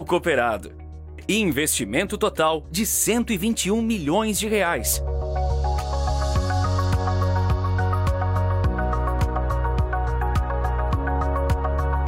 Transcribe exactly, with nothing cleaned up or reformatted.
cooperado e investimento total de cento e vinte e um milhões de reais.